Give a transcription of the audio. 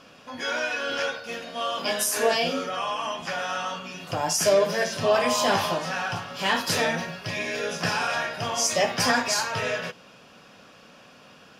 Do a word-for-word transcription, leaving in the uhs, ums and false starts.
and sway, crossover, quarter shuffle, half turn, step touch,